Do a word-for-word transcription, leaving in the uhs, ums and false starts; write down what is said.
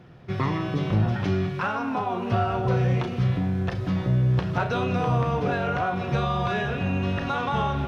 I'm on my way. I don't know where I'm going. I'm on